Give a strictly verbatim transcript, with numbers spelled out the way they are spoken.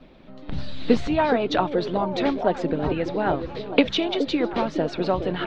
The C R H offers long-term flexibility as well. If changes to your process result in